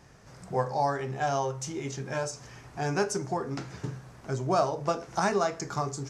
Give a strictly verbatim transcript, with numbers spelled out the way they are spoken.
or R in L, T H in S, and that's important as well, but I like to concentrate